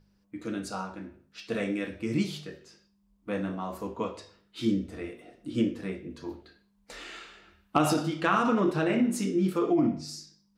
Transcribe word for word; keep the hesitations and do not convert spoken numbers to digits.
Wir können sagen, strenger gerichtet, wenn er mal vor Gott hintre hintreten tut. Also die Gaben und Talente sind nie für uns.